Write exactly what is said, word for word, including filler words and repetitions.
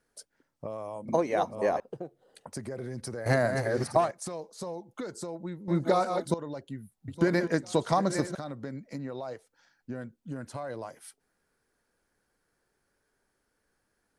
Um, oh yeah, uh, yeah. To get it into their hands. All right, so so good. So we've we've got uh, sort of like you've been in it. So comics have kind of been in your life, your your entire life.